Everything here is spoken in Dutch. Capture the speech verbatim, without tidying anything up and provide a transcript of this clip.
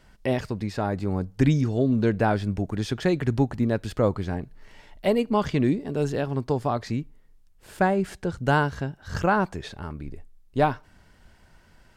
Echt op die site, jongen. driehonderdduizend boeken. Dus ook zeker de boeken die net besproken zijn. En ik mag je nu, en dat is echt wel een toffe actie, vijftig dagen gratis aanbieden. Ja,